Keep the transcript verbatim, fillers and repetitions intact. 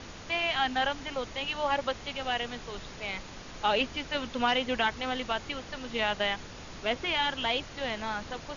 इतने अ, नरम दिल होते हैं कि वो हर बच्चे के बारे में सोचते हैं। अ, इस चीज़ से तुम्हारी जो डाँटने वाली बात थी उससे मुझे याद आया। वैसे यार लाइफ जो है ना सबको